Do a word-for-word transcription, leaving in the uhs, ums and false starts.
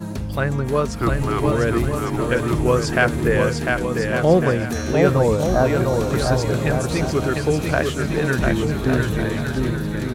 Plainly was, plainly was, ready, and he was half dead, half dead. Only Leonora, Leonora persisted instincts with her full passion of energy.